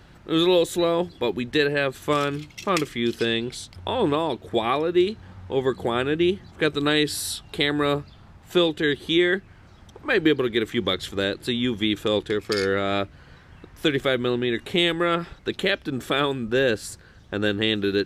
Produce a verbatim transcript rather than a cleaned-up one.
It was a little slow, but we did have fun. Found a few things. All in all, quality over quantity. We've got the nice camera filter here. Might be able to get a few bucks for that. It's a U V filter for uh, thirty-five millimeter camera. The captain found this and then handed it